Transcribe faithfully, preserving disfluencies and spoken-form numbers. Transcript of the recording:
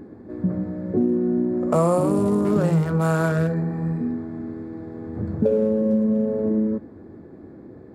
Oh, am I?